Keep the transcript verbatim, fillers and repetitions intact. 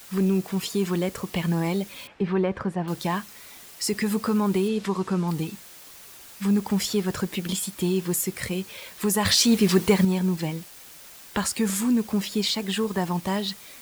Vous nous confiez vos lettres au Père Noël et vos lettres avocats, ce que vous commandez et vous recommandez. Vous nous confiez votre publicité et vos secrets, vos archives et vos dernières nouvelles. Parce que vous nous confiez chaque jour davantage,